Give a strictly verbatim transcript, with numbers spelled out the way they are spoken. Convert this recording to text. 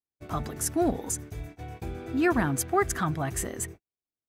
public schools, year-round sports complexes,